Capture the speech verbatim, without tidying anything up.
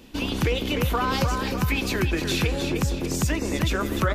Bacon fries feature the chain's signature fresh